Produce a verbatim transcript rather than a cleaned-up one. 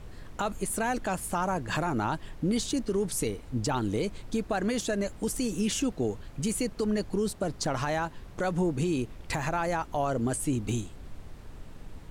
अब इस्राएल का सारा घराना निश्चित रूप से जान ले कि परमेश्वर ने उसी यीशु को जिसे तुमने क्रूस पर चढ़ाया प्रभु भी ठहराया और मसीह भी।